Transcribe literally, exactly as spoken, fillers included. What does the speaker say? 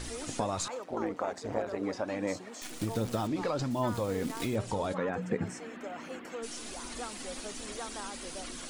palas kuninkaaksi Helsingissä, niin, niin, niin tota, minkälaisen maun toi I F K-aika jätti?